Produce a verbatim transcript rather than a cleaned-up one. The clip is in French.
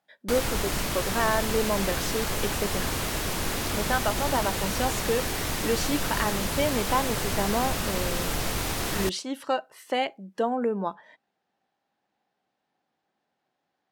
d'autres petits programmes, les memberships, et cetera. Mais c'est important d'avoir conscience que le chiffre annoncé n'est pas nécessairement euh, le chiffre fait dans le mois.